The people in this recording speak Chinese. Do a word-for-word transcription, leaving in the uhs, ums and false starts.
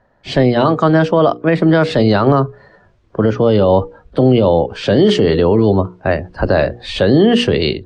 沈阳刚才说了，为什么叫沈阳啊？不是说有东有神水流入吗？哎，它在神水